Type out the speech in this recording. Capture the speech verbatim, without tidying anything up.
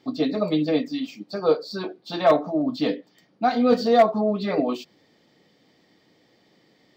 物件，这个名称也自己取，这个是资料库物件。那因为资料库物件我